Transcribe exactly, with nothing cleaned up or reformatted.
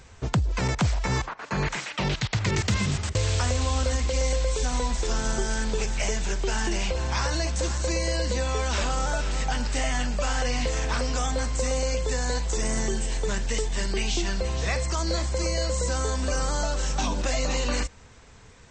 Destination, let's gonna feel some love. Oh baby, let's